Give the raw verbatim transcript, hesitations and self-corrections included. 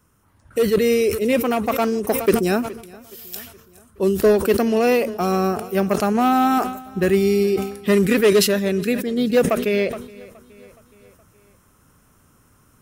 Oke, jadi ini penampakan kokpitnya. Untuk kita mulai uh, yang pertama dari hand grip ya guys ya. Hand grip ini dia pakai